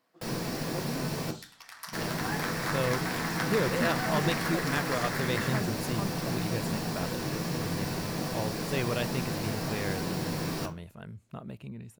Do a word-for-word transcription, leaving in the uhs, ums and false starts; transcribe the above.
So here, yeah, I'll make two macro observations and see what you guys think about it. I'll say what I think is being clear, and then tell me if I'm not making any sense.